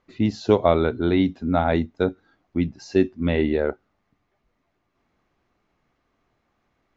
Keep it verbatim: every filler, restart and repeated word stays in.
fisso al Late Night with Seth Meyers.